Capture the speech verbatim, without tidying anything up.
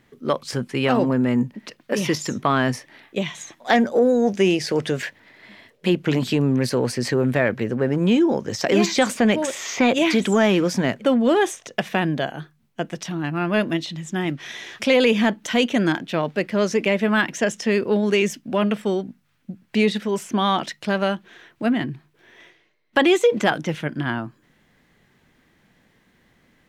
lots of the young oh, women, assistant yes. buyers. Yes. And all the sort of people in human resources who invariably the women knew all this. It yes. was just an well, accepted yes. way, wasn't it? The worst offender at the time, I won't mention his name, clearly had taken that job because it gave him access to all these wonderful, beautiful, smart, clever women. But is it that different now?